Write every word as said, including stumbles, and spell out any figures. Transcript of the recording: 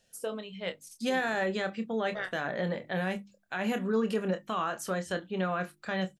So many hits. Yeah, yeah, people liked yeah. that. And and I I had really given it thought. So I said, you know, I've kind of